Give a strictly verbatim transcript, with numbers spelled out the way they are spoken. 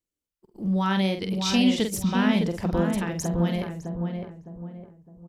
wanted, it changed its mind a couple of times, and when it,